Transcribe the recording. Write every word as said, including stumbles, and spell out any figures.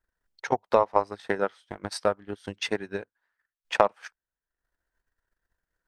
Çok daha fazla şeyler sunuyor. Mesela biliyorsun Chery'de çarpış